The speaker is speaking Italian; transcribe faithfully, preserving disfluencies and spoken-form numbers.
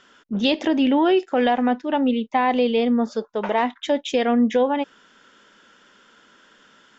Dietro di lui, con l'armatura militare e l'elmo sotto braccio, c'era un giovane